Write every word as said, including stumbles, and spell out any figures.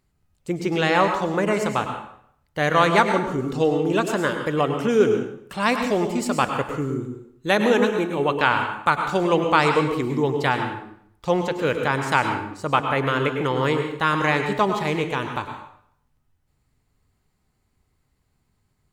จริงๆแล้วธงไม่ได้สะบัดแต่รอยยับบนผืนธงมีลักษณะเป็นลอนคลื่นคล้ายธงที่สะบัดกระพือและเมื่อนักบินอวกาศปักธงลงไปบนผิวดวงจันทร์ธงจะเกิดการสั่นสะบัดไปมาเล็กน้อยตามแรงที่ต้องใช้ในการปัก